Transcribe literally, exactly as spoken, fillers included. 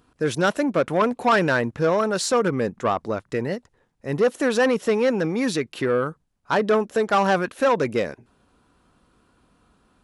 There's nothing but one quinine pill and a soda mint drop left in it, and if there's anything in the music cure, I don't think I'll have it filled again.